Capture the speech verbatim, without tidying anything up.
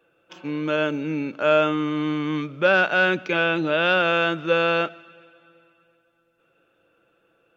من أنبأك هذا